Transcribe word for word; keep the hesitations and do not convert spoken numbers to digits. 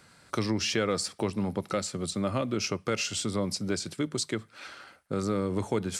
Кажу ще раз в кожному подкасті, це нагадую, що перший сезон – це десять випусків. Виходять